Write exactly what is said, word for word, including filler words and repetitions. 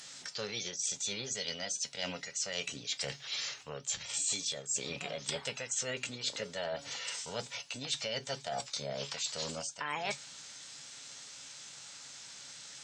Кто видит в телевизоре, Настя прямо как своя книжка. Вот сейчас и одета как своя книжка, да. Вот книжка — это тапки, а это что у нас такое? А это...